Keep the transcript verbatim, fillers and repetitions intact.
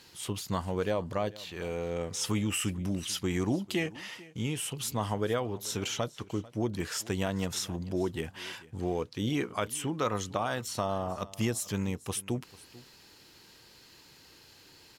собственно говоря, брать э, свою судьбу в свои руки и, собственно говоря, вот совершать такой подвиг стояния в свободе. Вот. И отсюда рождаются ответственные поступки.